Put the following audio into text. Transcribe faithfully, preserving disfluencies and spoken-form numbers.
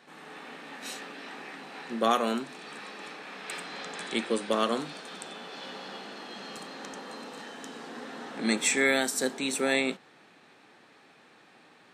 bottom equals bottom. Make sure I set these right.